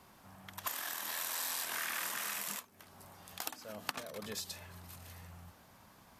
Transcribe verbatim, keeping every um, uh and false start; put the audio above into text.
So that will just